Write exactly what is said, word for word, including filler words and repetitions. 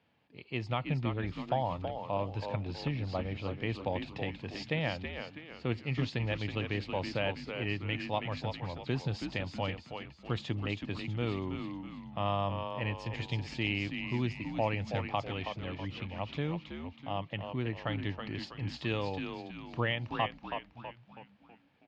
is not going to be very fond of this kind of decision by Major League Baseball to take this stand. So it's interesting that Major League Baseball said it makes a lot more sense from a business standpoint for us to make this move. Um, and it's interesting to see who is the audience and population they're reaching out to, um, and who are they trying to dis- instill brand pop